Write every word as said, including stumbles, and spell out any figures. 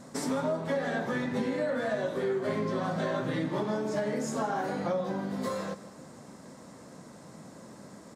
Smoke every beer, every raindrop, every woman tastes like home.